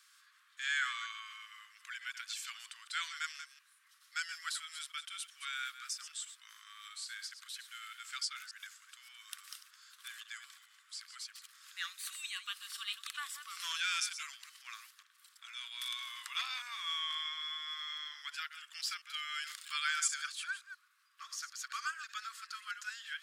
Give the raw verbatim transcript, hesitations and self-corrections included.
Et euh, on peut les mettre à différentes hauteurs, même, même une moissonneuse batteuse pourrait passer en dessous. C'est possible de, de faire ça, j'ai vu des photos, euh, des vidéos, c'est possible. Mais en dessous, il n'y a pas de soleil qui passe, quoi. Non, il y a assez de l'ombre, voilà. Alors euh, voilà, euh, on va dire que le concept euh, il nous paraît assez vertueux. Non, c'est pas mal les panneaux photovoltaïques, je